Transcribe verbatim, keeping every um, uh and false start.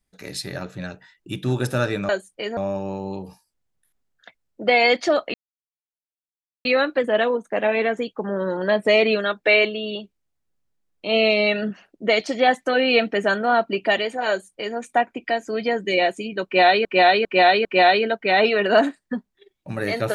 que sé, al final. ¿Y tú qué estás haciendo? Eso. Oh, De hecho, iba a empezar a buscar a ver así como una serie, una peli. Em, de hecho, ya estoy empezando a aplicar esas, esas tácticas suyas de así, lo que hay, lo que hay, lo que hay, lo que hay, lo que hay, ¿verdad? hombre, es que al